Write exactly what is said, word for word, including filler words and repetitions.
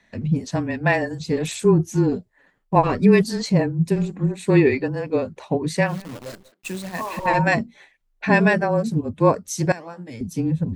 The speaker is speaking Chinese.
品上面卖的那些数字。哇，因为之前就是不是说有一个那个头像什么的，就是还拍卖拍卖到了什么多少几百万美金什么，